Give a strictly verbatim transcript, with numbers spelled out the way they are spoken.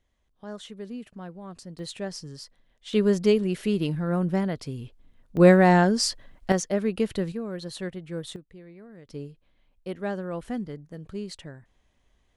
While she relieved my wants and distresses, she was daily feeding her own vanity, whereas, as every gift of yours asserted your superiority, it rather offended than pleased her.